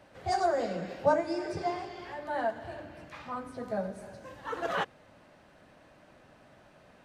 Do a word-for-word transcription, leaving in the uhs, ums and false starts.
Hillary, what are you today? I'm a pink monster ghost.